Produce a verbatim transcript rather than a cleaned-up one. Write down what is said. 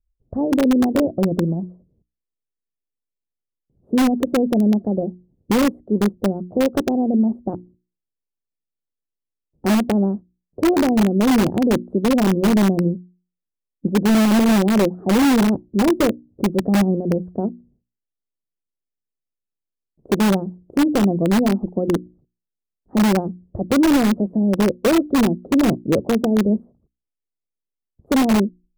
態度にまで及びます。新約聖書の中でイエス・キリストはこう語られました。あなたは兄弟の目にあるチビは見えるのに、自分の目にある針にはなぜ気づかないのですか？チビは小さなゴミを誇り、針は建物を支える大きな木の横材です。つまり、